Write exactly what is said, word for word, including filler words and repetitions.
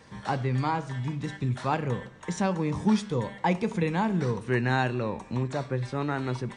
Además de un despilfarro, es algo injusto, hay que frenarlo. Frenarlo, muchas personas no se